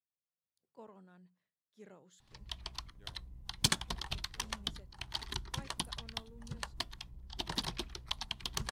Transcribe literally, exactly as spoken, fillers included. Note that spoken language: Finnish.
koronan kirouskin. Joo. Ihmiset, vaikka on ollut myös